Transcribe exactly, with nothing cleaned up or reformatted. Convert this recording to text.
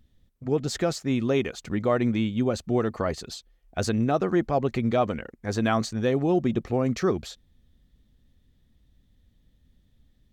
We'll discuss the latest regarding the U S border crisis, as another Republican governor has announced that they will be deploying troops